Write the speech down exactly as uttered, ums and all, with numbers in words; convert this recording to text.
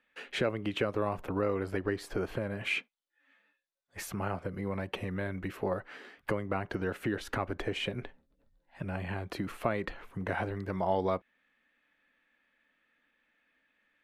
shoving each other off the road as they raced to the finish. They smiled at me when I came in before going back to their fierce competition, and I had to fight from gathering them all up